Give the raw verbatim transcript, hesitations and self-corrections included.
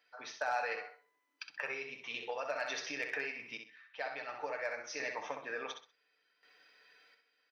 acquistare crediti o vadano a gestire crediti che abbiano ancora garanzie nei confronti dello Stato,